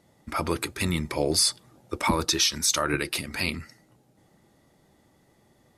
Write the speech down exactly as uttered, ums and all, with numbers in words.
In public opinion polls, the politician started a campaign.